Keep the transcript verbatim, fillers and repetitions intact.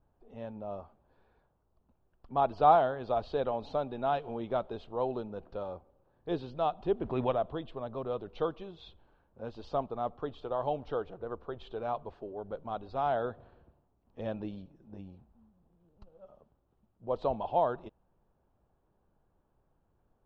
And uh, my desire, as I said on Sunday night when we got this rolling, that uh, this is not typically what I preach when I go to other churches. This is something I've preached at our home church. I've never preached it out before, but my desire and the the uh, what's on my heart is